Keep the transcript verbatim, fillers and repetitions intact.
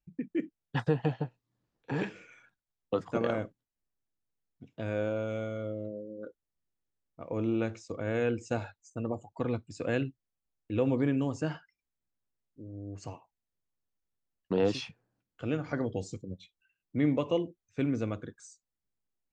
ادخل يا عم. تمام. أه... اقول لك سؤال سهل، استنى بقى افكر لك في سؤال اللي هو ما بين ان هو سهل وصعب. ماشي. ماشي. خلينا في حاجه متوسطه. ماشي. مين بطل فيلم ذا ماتريكس؟